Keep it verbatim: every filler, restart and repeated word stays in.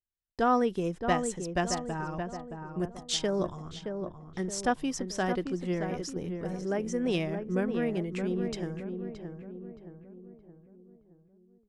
Dolly gave Dolly Bess his gave best, bow, best bow with the chill on, chill on, and Stuffy subsided and Stuffy luxuriously subsided with his legs in the air, murmuring in a dreamy tone.